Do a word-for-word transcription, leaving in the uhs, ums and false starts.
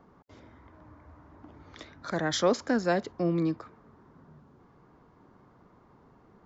хорошо сказать умник